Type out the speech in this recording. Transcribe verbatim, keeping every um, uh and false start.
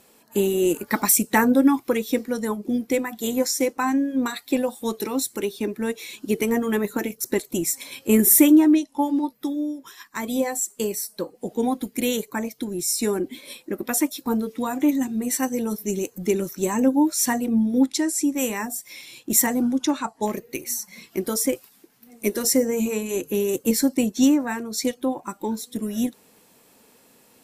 eh, capacitándonos, por ejemplo, de algún tema que ellos sepan más que los otros, por ejemplo, y que tengan una mejor expertise. Enséñame cómo tú harías esto o cómo tú crees, cuál es tu visión. Lo que pasa es que cuando tú abres las mesas de los, de, de los diálogos salen muchas ideas y salen muchos aportes. Entonces, entonces de, eh, eso te lleva, ¿no es cierto?, a construir